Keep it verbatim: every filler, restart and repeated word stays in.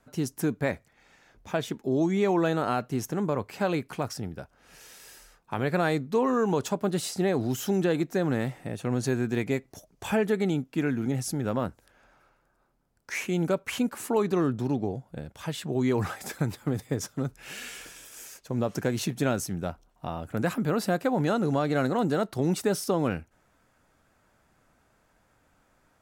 아티스트 백, 팔십오 위에 올라있는 아티스트는 바로 켈리 클락슨입니다. 아메리칸 아이돌 뭐 첫 번째 시즌의 우승자이기 때문에 젊은 세대들에게 폭발적인 인기를 누리긴 했습니다만 퀸과 핑크 플로이드를 누르고 팔십오 위에 올라있다는 점에 대해서는 좀 납득하기 쉽지는 않습니다. 아, 그런데 한편으로 생각해보면 음악이라는 건 언제나 동시대성을